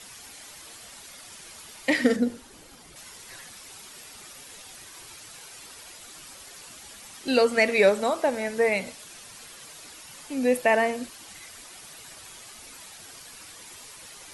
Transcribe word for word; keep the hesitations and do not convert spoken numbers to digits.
Los nervios, ¿no? También de, de estar ahí.